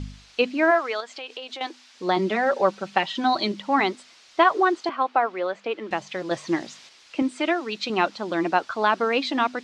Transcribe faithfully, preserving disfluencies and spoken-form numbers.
If you're a real estate agent, lender, or professional in Torrance that wants to help our real estate investor listeners, consider reaching out to learn about collaboration opportunities